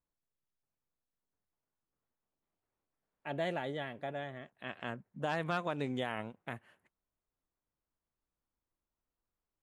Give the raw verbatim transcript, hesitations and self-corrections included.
อ่ะได้หลายอย่างก็ได้ฮะอ่ะอ่ะได้มากกว่าหนึ่งอย่างอ่ะ